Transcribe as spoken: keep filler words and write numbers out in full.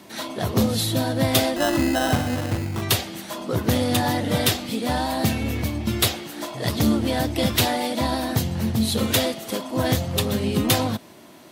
La voz suave del mar vuelve a respirar. La lluvia que caerá sobre este cuerpo y moja.